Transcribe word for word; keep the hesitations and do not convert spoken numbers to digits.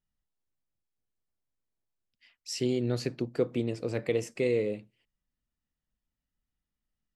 Sí, no sé tú qué opines. O sea, ¿crees que